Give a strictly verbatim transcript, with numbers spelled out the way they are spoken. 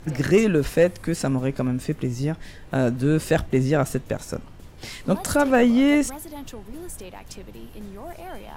malgré le fait que ça m'aurait quand même fait plaisir euh, de faire plaisir à cette personne. Donc travailler